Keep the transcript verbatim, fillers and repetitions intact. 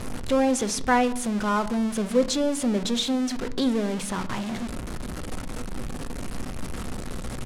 Stories of sprites and goblins, of witches and magicians were eagerly sought by him.